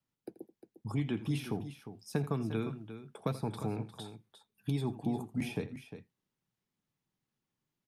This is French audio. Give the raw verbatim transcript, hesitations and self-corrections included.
Rue de Pichot, cinquante-deux, trois cent trente Rizaucourt-Buchet